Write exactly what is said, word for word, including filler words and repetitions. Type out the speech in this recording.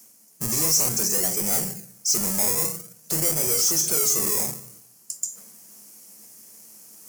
Días antes de la final, sin embargo, tuve mayor susto de su vida.